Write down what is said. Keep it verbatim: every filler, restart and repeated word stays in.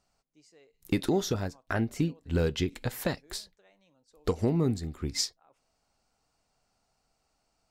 It also has anti-allergic effects. The hormones increase.